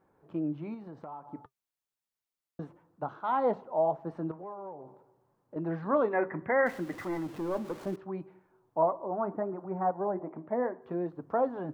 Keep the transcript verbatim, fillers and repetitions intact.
King Jesus occupies the highest office in the world. And there's really no comparison between the two of them, but since we are, the only thing that we have really to compare it to is the presidency